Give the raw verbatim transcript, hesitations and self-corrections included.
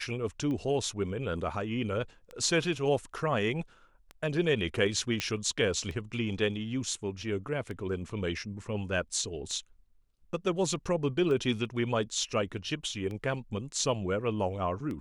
of two horsewomen and a hyena set it off crying, and in any case we should scarcely have gleaned any useful geographical information from that source. But there was a probability that we might strike a gypsy encampment somewhere along our route.